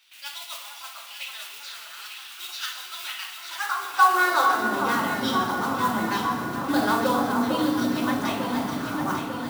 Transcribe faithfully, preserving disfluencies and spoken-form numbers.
แล้วปรากฏว่าพอตอนที่ไปเจอลูกค้าลูกค้าเขาก็เหมือนแบบถ้าต้องก้าวหน้าเราทำไม่ได้ที่เหมือนแบบเหมือนเราโดนเราให้รู้สึกไม่มั่นใจด้วยมันจะหายไป